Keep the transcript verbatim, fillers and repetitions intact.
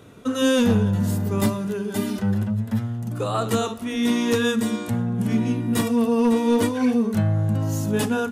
Kada pijem vino, sve na